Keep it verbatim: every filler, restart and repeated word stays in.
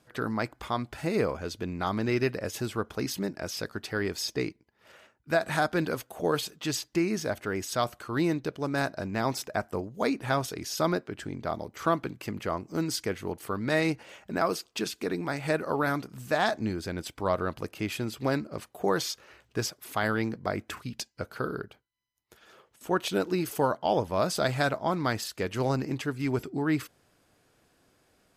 Director Mike Pompeo has been nominated as his replacement as Secretary of State. That happened, of course, just days after a South Korean diplomat announced at the White House a summit between Donald Trump and Kim Jong-un scheduled for May, and I was just getting my head around that news and its broader implications when, of course, this firing by tweet occurred. Fortunately for all of us, I had on my schedule an interview with Uri